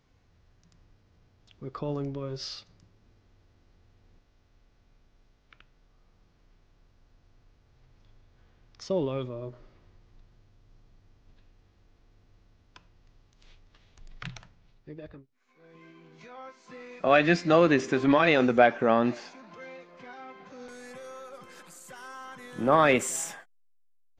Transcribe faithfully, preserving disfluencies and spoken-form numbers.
We're calling, boys. It's all over. Maybe I can... Oh, I just noticed there's money on the background. Nice.